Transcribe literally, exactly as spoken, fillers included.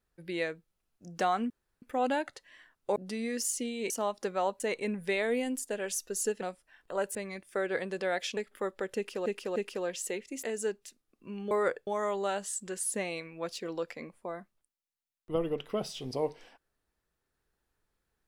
be a done product? Or do you see self-developed, say, invariants that are specific of, let's bring it further in the direction for particular, particular, particular safeties? Is it more, more or less the same what you're looking for? Very good question. So